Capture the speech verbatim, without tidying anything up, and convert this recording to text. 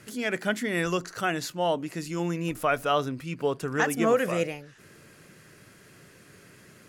looking at a country and it looks kind of small because you only need five thousand people to really That's give motivating. A fuck.